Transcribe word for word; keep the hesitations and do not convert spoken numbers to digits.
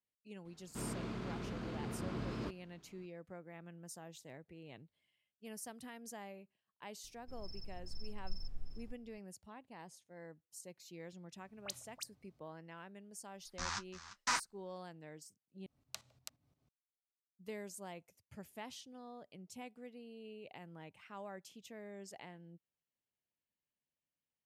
you know, we just so rush into that so quickly in a two-year program in massage therapy. And, you know, sometimes I, I struggle because we have, we've been doing this podcast for six years and we're talking about sex with people. And now I'm in massage therapy school and there's, you know, there's like professional integrity and like how our teachers and